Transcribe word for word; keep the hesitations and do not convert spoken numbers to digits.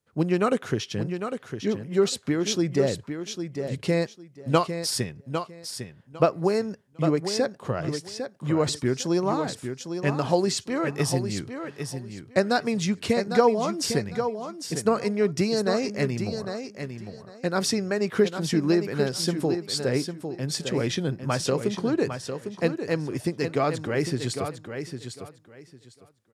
When you're not a Christian, when you're not a Christian, you're, you're spiritually you're, dead. You're spiritually dead. You can't not you can't sin, not sin. But when but you accept Christ, you, accept Christ, you are spiritually alive. You are spiritually alive. And the Holy Spirit is in you. Spirit is in you. And that means you can't go on sinning. Go on sinning. It's not in your D N A anymore. anymore. And I've seen many Christians who live in a sinful state and situation, and myself included. Myself included. And we think that God's grace is just a